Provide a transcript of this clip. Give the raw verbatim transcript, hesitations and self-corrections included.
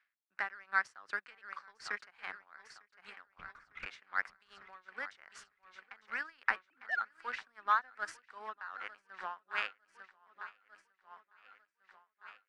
bettering ourselves or getting closer to Him, or you know, quotation marks, being more religious. And really, I unfortunately, a lot of us go about it in the wrong way.